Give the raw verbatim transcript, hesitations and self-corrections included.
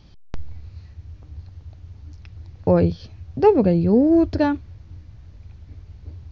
ой доброе утро